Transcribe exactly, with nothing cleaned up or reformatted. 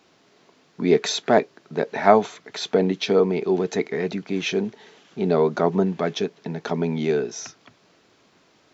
we expect that health expenditure may overtake education in our government budget in the coming years